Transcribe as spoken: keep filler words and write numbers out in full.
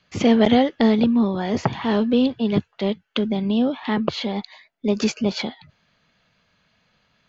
Several early movers have been elected to the New Hampshire legislature.